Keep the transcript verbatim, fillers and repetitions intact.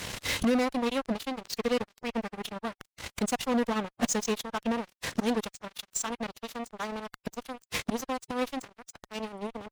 New American Radio commissioned and distributed a weekly and original work. Conceptual new drama, associational documentary, language exploration, sonic meditations, environmental compositions, musical explorations, and works that pioneer new